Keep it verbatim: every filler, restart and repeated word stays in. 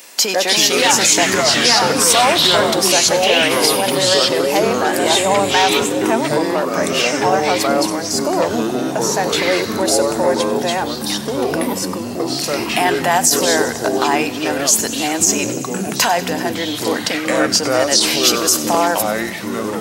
Teacher, she's a secretary. Yeah, social secretaries when we were in New Haven. The old man was the chemical corporation. All our husbands were in school. Essentially, we're supporting them. And that's where I noticed that Nancy typed one hundred fourteen words a minute. She was far